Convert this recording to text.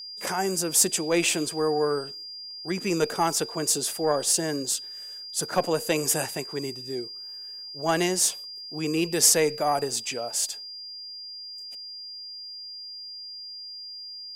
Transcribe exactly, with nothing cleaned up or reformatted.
kinds of situations where we're reaping the consequences for our sins, there's a couple of things that I think we need to do. One is we need to say God is just.